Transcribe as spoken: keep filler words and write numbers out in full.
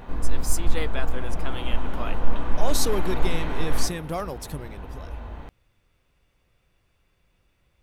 if C J Beathard is coming into play. Also a good game if Sam Darnold's coming into play.